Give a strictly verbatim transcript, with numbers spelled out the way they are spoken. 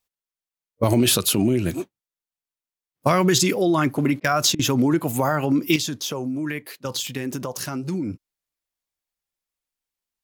Waarom is dat zo moeilijk? Waarom is die online communicatie zo moeilijk? Of waarom is het zo moeilijk dat studenten dat gaan doen?